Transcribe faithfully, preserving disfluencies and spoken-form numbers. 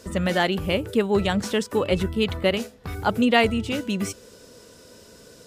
जिम्मेदारी है कि वो यंगस्टर्स को एजुकेट करे। अपनी राय दीजिए। बीबीसी